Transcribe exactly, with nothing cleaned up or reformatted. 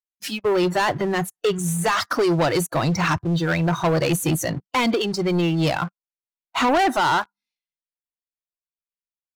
If you believe that, then that's exactly what is going to happen during the holiday season and into the new year. However,